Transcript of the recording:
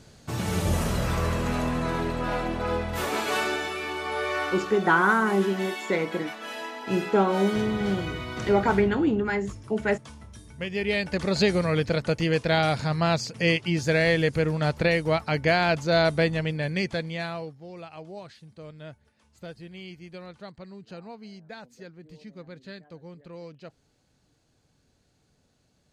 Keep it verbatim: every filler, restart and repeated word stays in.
hospedagem, etcétera. Então, eu acabei não indo, mas confesso. Medio Oriente, proseguono le trattative tra Hamas e Israele per una tregua a Gaza. Benjamin Netanyahu vola a Washington, Stati Uniti. Donald Trump annuncia nuovi dazi al venticinque per cento contro Giappone.